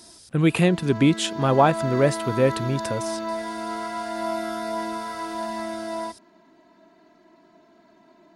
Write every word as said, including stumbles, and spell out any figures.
When we came to the beach, my wife and the rest were there to meet us.